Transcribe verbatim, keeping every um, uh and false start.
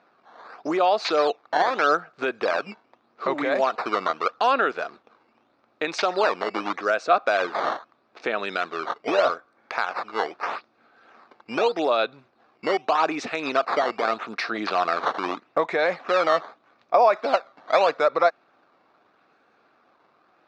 We also honor the dead who okay. we want to remember. Honor them in some way. Maybe we dress up as family members or yeah. past greats. No blood, no bodies hanging upside down from trees on our street. Okay, fair enough. I like that. I like that, but I...